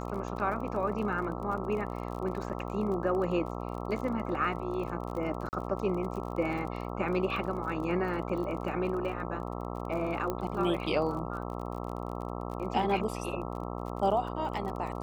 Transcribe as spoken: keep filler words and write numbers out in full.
اصل مش هتعرفي تقعدي مع مجموعة كبيرة وانتوا ساكتين وجو هادي، لازم هتلعبي، هتخططي ان انت تعملي حاجة معينة، تل- تعملوا لعبة آه، او تطلعوا فهماكي رحلة مع اه بعض. انت انا بتحبي بصي ايه؟ صراحة انا بعد